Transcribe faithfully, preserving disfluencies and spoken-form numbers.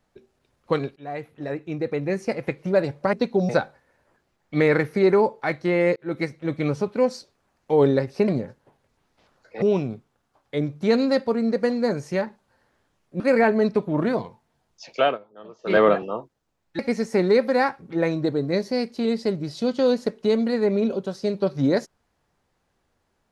con la, la independencia efectiva de España. Como, o sea, me refiero a que lo que, lo que nosotros, o la gente común, entiende por independencia, no que realmente ocurrió. Sí, claro, no lo celebran, ¿no? La que se celebra la independencia de Chile es el dieciocho de septiembre de mil ochocientos diez.